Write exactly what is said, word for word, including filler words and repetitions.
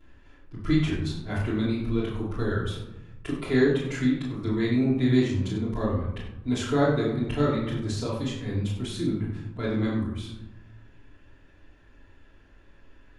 The preachers, after many political prayers, took care to treat of the reigning divisions in the Parliament, and ascribed them entirely to the selfish ends pursued by the members.